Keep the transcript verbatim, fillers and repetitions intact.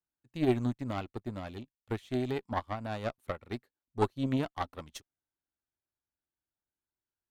ആയിരത്തി എഴുന്നൂറ്റി നാൽപ്പത്തിനാലിൽ പ്രഷ്യയിലെ മഹാനായ ഫ്രെഡറിക് ബൊഹീമിയ ആക്രമിച്ചു.